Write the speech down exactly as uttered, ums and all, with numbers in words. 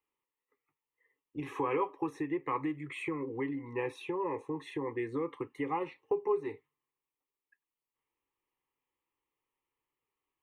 Il faut alors procéder par déduction ou élimination en fonction des autres tirages proposés.